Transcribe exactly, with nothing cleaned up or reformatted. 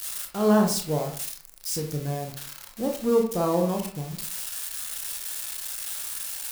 Alas, wife, said the man, what wilt thou not want?